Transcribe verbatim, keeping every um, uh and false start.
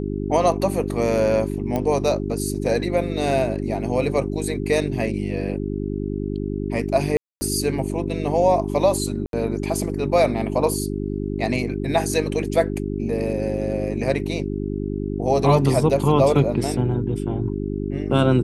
وانا اتفق آه، في الموضوع ده، بس تقريبا آه، يعني هو ليفركوزن كان هي هيتأهل، بس المفروض ان هو خلاص ال- اتحسمت للبايرن يعني خلاص. يعني النحس زي ما تقول اتفك ل- لهاري كين، وهو اه دلوقتي بالظبط، هداف هو الدوري اتفك الالماني. السنة دي فعلا. مم. فعلا